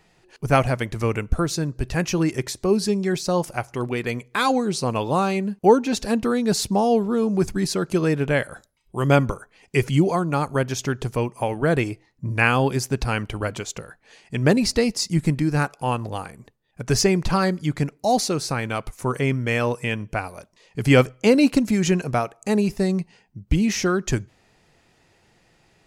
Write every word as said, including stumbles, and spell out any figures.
without having to vote in person, potentially exposing yourself after waiting hours on a line, or just entering a small room with recirculated air. Remember, if you are not registered to vote already, now is the time to register. In many states, you can do that online. At the same time, you can also sign up for a mail-in ballot. If you have any confusion about anything, be sure to